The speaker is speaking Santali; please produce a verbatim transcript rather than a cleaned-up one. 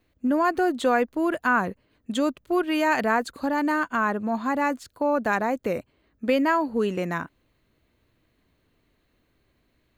ᱱᱚᱣᱟ ᱫᱚ ᱡᱚᱭᱯᱩᱨ ᱟᱨ ᱡᱳᱫᱷᱯᱩᱨ ᱨᱮᱭᱟᱜ ᱨᱟᱡᱽᱜᱷᱚᱨᱟᱱᱟ ᱟᱨ ᱢᱚᱦᱟᱨᱟᱡᱽ ᱠᱚ ᱫᱟᱨᱟᱭ ᱛᱮ ᱵᱮᱱᱟᱣ ᱦᱩᱭ ᱞᱮᱱᱟ ᱾